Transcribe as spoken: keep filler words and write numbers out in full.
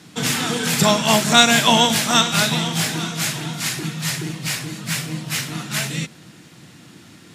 تا آخر عمر علی